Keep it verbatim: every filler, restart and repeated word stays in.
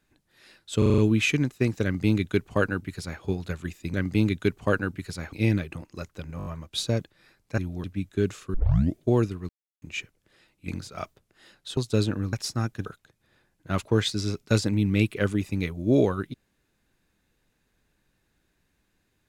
So we shouldn't think that I'm being a good partner because I hold everything. I'm being a good partner because I and I don't let them know I'm upset. That would be good for you or the relationship. Things up. So it doesn't really. That's not good work. Now, of course, this doesn't mean make everything a war.